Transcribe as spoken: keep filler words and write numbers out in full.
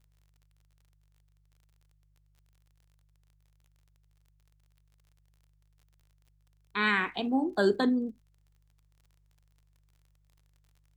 À, em muốn tự tin.